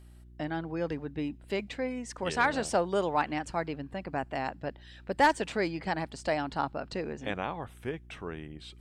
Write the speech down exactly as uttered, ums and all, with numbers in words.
and unwieldy would be fig trees. Of course, yeah. ours are so little right now, it's hard to even think about that. But but that's a tree you kind of have to stay on top of, too, isn't it? And our fig trees